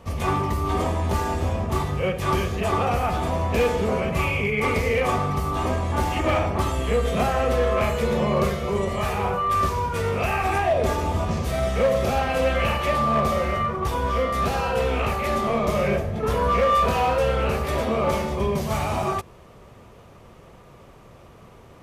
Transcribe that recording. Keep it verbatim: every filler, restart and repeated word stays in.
Je te sers pas de souvenirs. Tu vois, je parle de rock'n'roll pour moi. Oh, je parle de rock'n'roll. Je parle de rock'n'roll. Je parle de rock'n'roll pour moi.